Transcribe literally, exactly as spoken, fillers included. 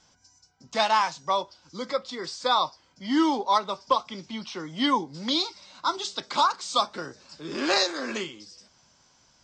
Dead ass, bro. Look up to yourself. You are the fucking future. You. Me? I'm just a cocksucker. Literally.